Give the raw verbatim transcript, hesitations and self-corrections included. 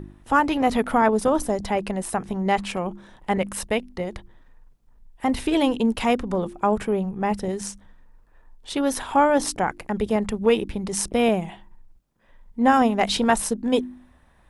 finding that her cry was also taken as something natural and expected, and feeling incapable of altering matters, she was horror-struck and began to weep in despair, knowing that she must submit